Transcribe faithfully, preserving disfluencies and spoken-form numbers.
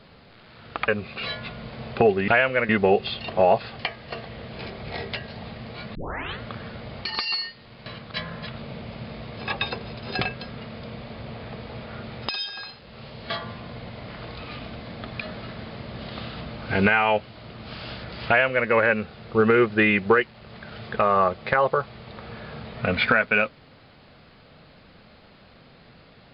and pull these. I am going to U-bolts off. And now I am going to go ahead and remove the brake uh, caliper and strap it up.